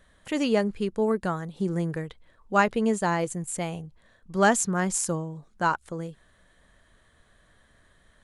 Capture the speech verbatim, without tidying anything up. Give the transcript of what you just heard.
After the young people were gone, he lingered, wiping his eyes and saying, "Bless my soul," thoughtfully.